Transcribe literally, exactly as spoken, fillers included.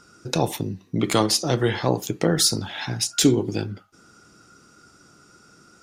Not often, because every healthy person has two of them.